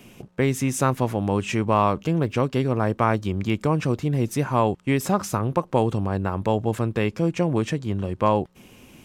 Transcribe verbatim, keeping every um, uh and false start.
卑斯山火服務處話，經歷咗幾個禮拜炎熱乾燥天氣之後，預測省北部同埋南部部分地區將會出現雷暴。